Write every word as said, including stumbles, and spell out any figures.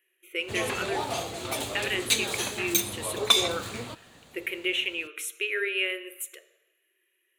There's other evidence you can use to support the condition you experienced.